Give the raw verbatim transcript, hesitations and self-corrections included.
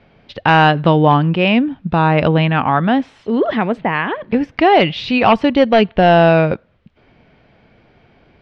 Uh, The Long Game by Elena Armas. Ooh, how was that? It was good. She also did like the